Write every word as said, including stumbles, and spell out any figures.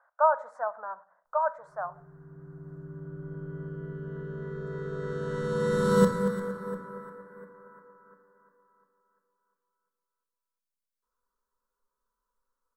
Guard yourself, man. Guard yourself.